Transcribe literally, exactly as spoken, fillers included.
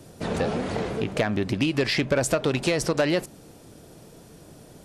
Il cambio di leadership era stato richiesto dagli azionari